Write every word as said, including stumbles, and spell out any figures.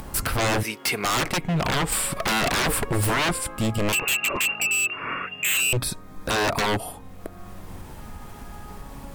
quasi Thematiken auf, äh, aufwirft, die die und äh, auch